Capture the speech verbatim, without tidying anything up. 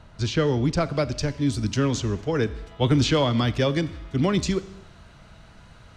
It's a show where we talk about the tech news with the journalists who report it. Welcome to the show. I'm Mike Elgin. Good morning to you.